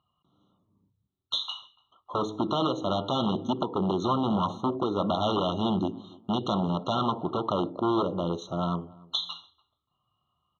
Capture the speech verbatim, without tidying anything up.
Hospitali ya saratani ipo pembezoni mwa fukwe za bahari ya Hindi, mita mia tano kutoka Ikulu ya Dar es Salaam.